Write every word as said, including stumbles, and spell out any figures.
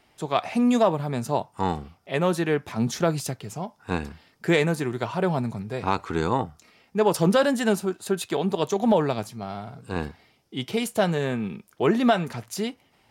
수소가 핵융합을 하면서 어. 에너지를 방출하기 시작해서 네. 그 에너지를 우리가 활용하는 건데. 아 그래요? 근데 뭐 전자레인지는 소, 솔직히 온도가 조금만 올라가지만 네. 이 K스타는 원리만 같지